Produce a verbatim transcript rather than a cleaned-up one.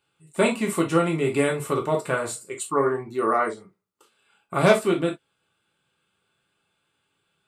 Thank you for joining me again for the podcast Exploring the Horizon. I have to admit,